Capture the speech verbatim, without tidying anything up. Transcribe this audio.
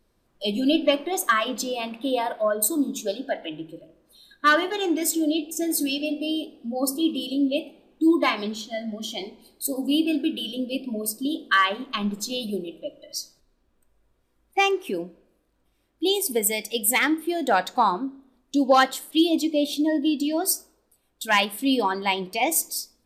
unit vectors I, j and k are also mutually perpendicular. However, in this unit, since we will be mostly dealing with two-dimensional motion, so we will be dealing with mostly I and j unit vectors. Thank you. Please visit examfear dot com to watch free educational videos, try free online tests,